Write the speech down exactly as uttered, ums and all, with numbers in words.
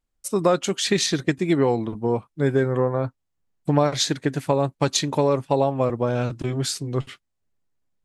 Aslında daha çok şey şirketi gibi oldu bu. Ne denir ona? Kumar şirketi falan. Paçinkolar falan var bayağı duymuşsundur.